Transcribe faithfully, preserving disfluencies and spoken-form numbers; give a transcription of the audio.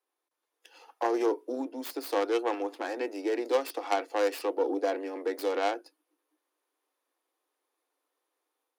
آیا او دوست صادق و مطمئن دیگری داشت تا حرفهایش را با او در میان بگذارد؟